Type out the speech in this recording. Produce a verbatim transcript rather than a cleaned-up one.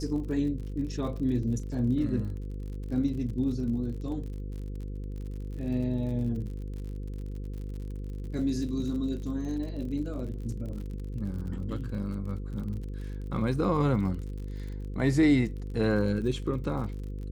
você comprar em, em shopping mesmo, mas camisa, hum. camisa e blusa, moletom, é... camisa e blusa, moletom é, é bem da hora de comprar. Ah, bacana, bacana. Ah, mas da hora, mano. Mas aí, é, deixa eu perguntar,